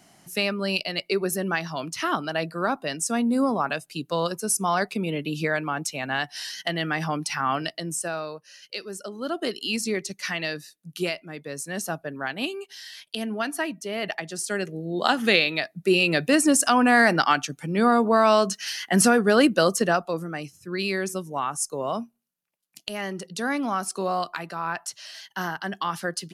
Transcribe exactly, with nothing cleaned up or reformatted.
family, and it was in my hometown that I grew up in. So I knew a lot of people. It's a smaller community here in Montana and in my hometown. And so it was a little bit easier to kind of get my business up and running. And once I did, I just started loving being a business owner in the entrepreneur world. And so I really built it up over my three years of law school. And during law school, I got uh, an offer to